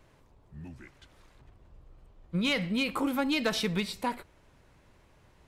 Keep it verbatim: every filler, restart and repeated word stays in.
Nie, nie, kurwa, nie da się być tak